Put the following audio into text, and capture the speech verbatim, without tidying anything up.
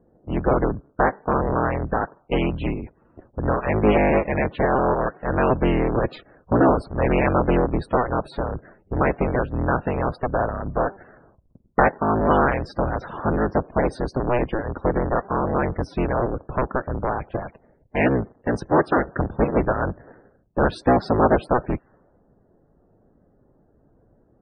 you go to bet online dot a g. With no N B A, N H L, or M L B, which, who knows, maybe M L B will be starting up soon. You might think there's nothing else to bet on, but BetOnline still has hundreds of places to wager, including their online casino with poker and blackjack. And, and sports aren't completely done. There's still some other stuff you